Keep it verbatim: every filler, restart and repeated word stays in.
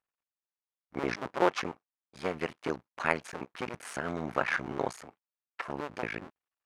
Между прочим, я вертел пальцем перед самым вашим носом. Вы даже